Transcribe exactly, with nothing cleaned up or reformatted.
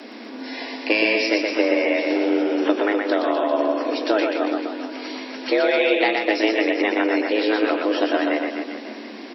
que es este, un documento histórico que hoy la expresidenta Cristina Fernández de Kirchner lo puso a través de